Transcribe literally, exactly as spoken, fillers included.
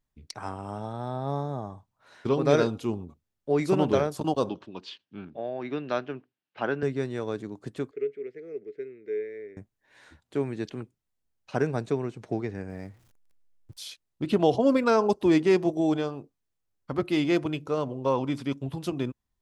아. 어 그런 게 나는 나는 좀 어 이거는 선호도야. 나랑 선호가 높은 거지. 음. 어 이건 난 좀 다른 의견이어 가지고 그쪽 그런 쪽으로 생각을 못 했는데 좀 이제 좀 다른 관점으로 좀 보게 되네. 그치. 이렇게 뭐 허무맹랑한 것도 얘기해 보고 그냥 가볍게 얘기해 보니까 뭔가 우리 둘이 공통점도 있는